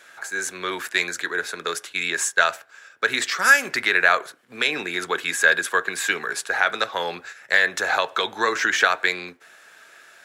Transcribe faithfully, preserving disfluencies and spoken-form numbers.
move things, get rid of some of those tedious stuff. But he's trying to get it out, mainly is what he said, is for consumers to have in the home and to help go grocery shopping